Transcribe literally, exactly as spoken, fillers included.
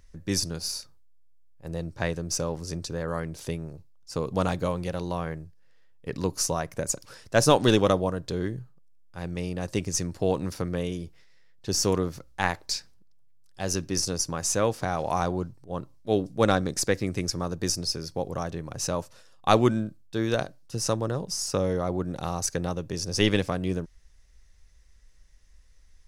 business and then pay themselves into their own thing. So when I go and get a loan, it looks like that's that's not really what I want to do. I mean, I think it's important for me to sort of act as a business myself, how I would want, well, when I'm expecting things from other businesses, what would I do myself? I wouldn't do that to someone else. So I wouldn't ask another business, even if I knew them